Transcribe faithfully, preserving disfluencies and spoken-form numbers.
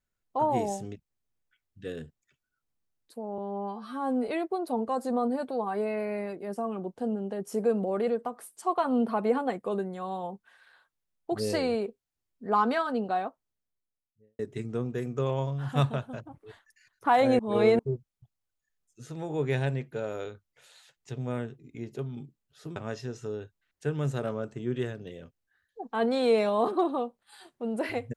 그게 어, 있습니다. 네. 저 한 일 분 전까지만 해도 아예 예상을 못 했는데 지금 머리를 딱 스쳐간 답이 하나 있거든요. 네. 혹시 라면인가요? 네, 딩동댕동. 다행히 아이고, 저희는 그 스무고개 하니까 정말 이게 좀 수명하셔서 젊은 사람한테 유리하네요. 아니에요. 문제